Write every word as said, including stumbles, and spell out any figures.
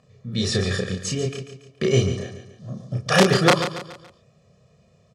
wie soll ich eine Beziehung beenden? Und da habe ich wirklich